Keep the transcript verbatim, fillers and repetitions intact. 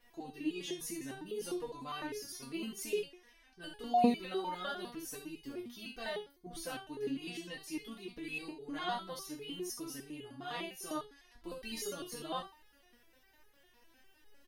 kot udeleženci za mizo pogovarjali s Slovenci. Nato je bila uradna predstavitev ekipe, vsak udeleženec je tudi prejel uradno slovensko zeleno majico, podpisano celo